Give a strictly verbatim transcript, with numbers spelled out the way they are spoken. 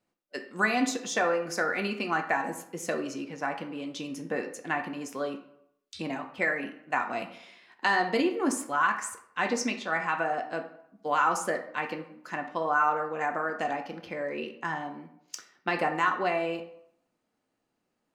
ranch showings or anything like that is, is so easy because I can be in jeans and boots and I can easily, you know, carry that way. Um, but even with slacks, I just make sure I have a, a blouse that I can kind of pull out or whatever that I can carry um, my gun that way.